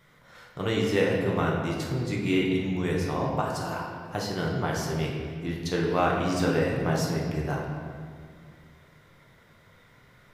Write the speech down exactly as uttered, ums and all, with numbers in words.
너는 이제 그만 네 청지기의 임무에서 빠져라 하시는 말씀이 일 절과 이 절의 말씀입니다.